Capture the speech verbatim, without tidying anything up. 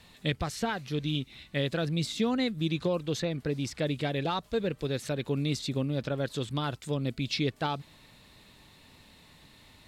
eh, passaggio di eh, trasmissione. Vi ricordo sempre di scaricare l'app per poter stare connessi con noi attraverso smartphone, P C e tablet.